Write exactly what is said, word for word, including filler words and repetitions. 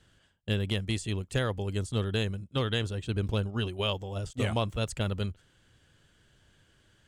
And again, B C looked terrible against Notre Dame, and Notre Dame's actually been playing really well the last yeah. uh, month. That's kind of been